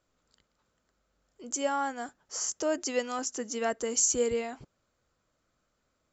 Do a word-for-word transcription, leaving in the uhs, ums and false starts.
диана сто девяносто девятая серия